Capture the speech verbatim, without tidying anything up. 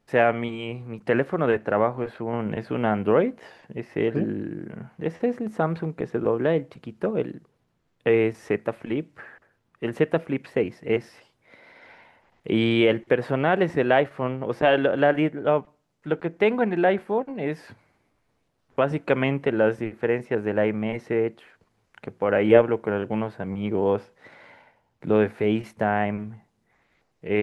O sea, mi, mi teléfono de trabajo es un, es un Android, es ¿Sí? el, ese es el Samsung que se dobla, el chiquito, el eh, Z Flip, el Z Flip seis S. Y el personal es el iPhone, o sea, lo, la di- lo, lo que tengo en el iPhone es básicamente las diferencias del iMessage, que por ahí hablo con algunos amigos, lo de FaceTime.